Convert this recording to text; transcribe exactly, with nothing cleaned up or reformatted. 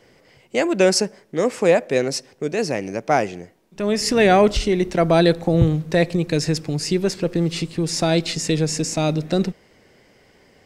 E a mudança não foi apenas no design da página. Então esse layout ele trabalha com técnicas responsivas para permitir que o site seja acessado tanto